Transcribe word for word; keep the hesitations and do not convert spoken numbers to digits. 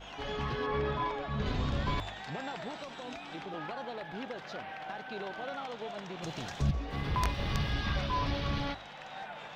మొన్న భూకంపం, ఇప్పుడు వరదల భీభత్సం. టర్కీలో పద్నాలుగు మంది మృతి.